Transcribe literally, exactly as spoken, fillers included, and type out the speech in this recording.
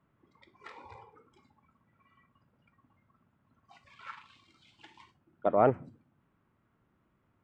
Cắt Oan.